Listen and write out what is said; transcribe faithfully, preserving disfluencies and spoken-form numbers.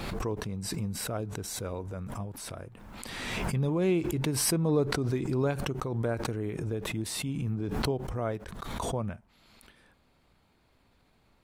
proteins inside the cell than outside. In a way, it is similar to the electrical battery that you see in the top right corner.